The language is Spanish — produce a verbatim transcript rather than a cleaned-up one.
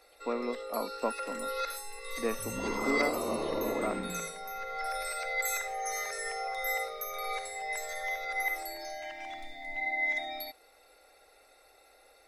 pueblos autóctonos, de su cultura y su moral.